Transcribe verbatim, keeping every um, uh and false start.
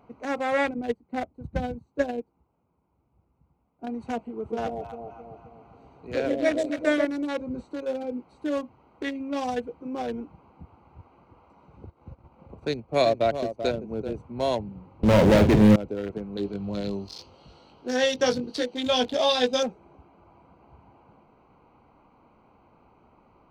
We have our animated captors go instead, and he's happy with that. Yeah. The adventure of Darren and Adam is still, um, still being live at the moment. I think part of that is done with his mum not liking the idea of him leaving Wales. Yeah, he doesn't particularly like it either.